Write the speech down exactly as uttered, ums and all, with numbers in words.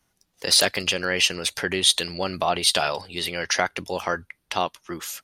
The second generation was produced in one body style, using a retractable hardtop roof.